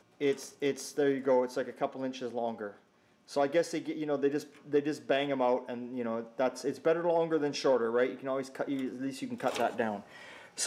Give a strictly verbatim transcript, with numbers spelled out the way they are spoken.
it's it's there you go. It's like a couple inches longer. So I guess they get, you know, they just they just bang them out, and you know that's it's better longer than shorter, right? You can always cut. You, at least you can cut that down.